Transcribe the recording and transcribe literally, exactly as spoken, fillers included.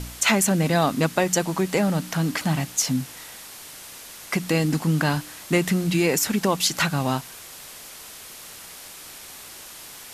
차에서 내려 몇 발자국을 떼어놓던 그날 아침. 그때 누군가 내 등 뒤에 소리도 없이 다가와